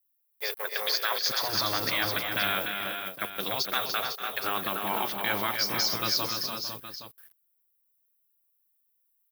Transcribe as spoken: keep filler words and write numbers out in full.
mit dem Islam zu tun, sondern eher mit, äh, mit Russland, genau, da wo er aufgewachsen ist oder so.